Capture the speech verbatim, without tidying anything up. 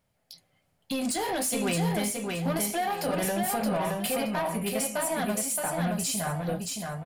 Il giorno seguente, il giorno seguente un esploratore lo informò che le parti di Vespasiano si stavano avvicinando.